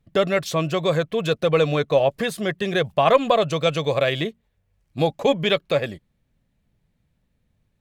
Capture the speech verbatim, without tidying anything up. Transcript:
Internet ସଂଯୋଗ ହେତୁ ଯେତେବେଳେ ମୁଁ ଏକ ଅଫିସ୍ ମିଟିଂରେ ବାରମ୍ବାର ଯୋଗାଯୋଗ ହରାଇଲି, ମୁଁ ଖୁବ୍ ବିରକ୍ତ ହେଲି।